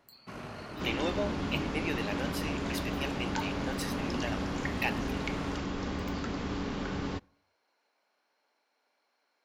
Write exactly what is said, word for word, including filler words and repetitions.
De nuevo, en medio de la noche, especialmente en noches de luna, cante.